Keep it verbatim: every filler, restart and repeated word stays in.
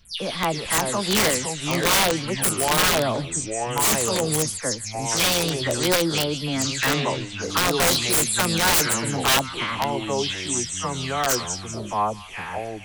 It had castled ears, wide with wiles, muscle whiskers, and fangs that really made man tremble. Although she was some yards from the bobcat. Although she was some yards from the bobcat.